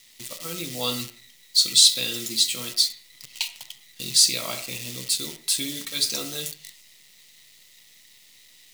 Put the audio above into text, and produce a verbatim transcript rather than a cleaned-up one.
for only one sort of span of these joints. And you see how I can handle two, two goes down there.